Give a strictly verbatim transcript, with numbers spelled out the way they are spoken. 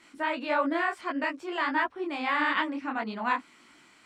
जायगायावनो सानदांथि लाना फैनाया आंनि खामानि नङा।